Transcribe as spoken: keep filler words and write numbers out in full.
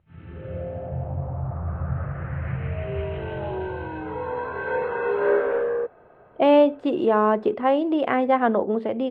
Ê chị, ờ, chị thấy đi ai ra Hà Nội cũng sẽ đi